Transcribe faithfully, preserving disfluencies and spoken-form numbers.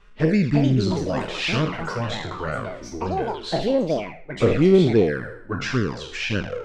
Heavy beams of light shot across the ground from windows. A here and there were trails of shadow.